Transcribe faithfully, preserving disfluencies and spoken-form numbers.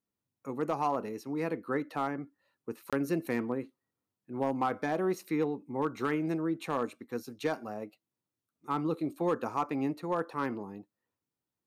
over the holidays, and we had a great time with friends and family. And while my batteries feel more drained than recharged because of jet lag, I'm looking forward to hopping into our timeline